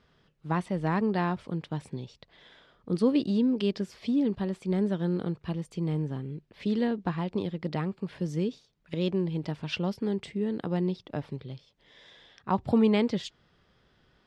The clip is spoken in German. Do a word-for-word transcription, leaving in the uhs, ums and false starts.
was er sagen darf und was nicht. Und so wie ihm geht es vielen Palästinenserinnen und Palästinensern. Viele behalten ihre Gedanken für sich, reden hinter verschlossenen Türen, aber nicht öffentlich. Auch Prominente